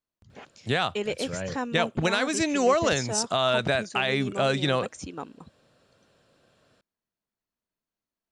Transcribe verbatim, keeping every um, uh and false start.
Yeah, Et elle est extrêmement right. yeah. When I was in New Orleans, uh, that I, uh, you know,